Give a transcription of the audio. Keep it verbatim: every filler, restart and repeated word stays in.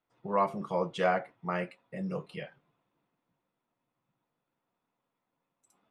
were often called Jack, Mike, and Nokia.